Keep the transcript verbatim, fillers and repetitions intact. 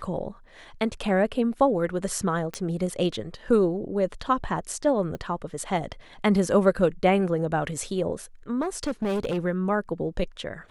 Cole, and Kara came forward with a smile to meet his agent, who, with top hat still on the top of his head, and his overcoat dangling about his heels, must have made a remarkable picture.